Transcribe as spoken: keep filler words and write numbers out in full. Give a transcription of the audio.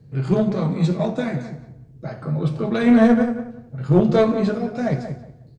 De grondtoon is er altijd. Wij kunnen wel eens problemen hebben, maar de grondtoon is er altijd.